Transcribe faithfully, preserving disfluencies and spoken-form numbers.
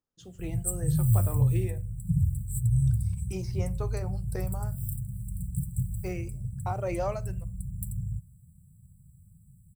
sufriendo de esas patologías. Y siento que es un tema eh, arraigado a la tecnología.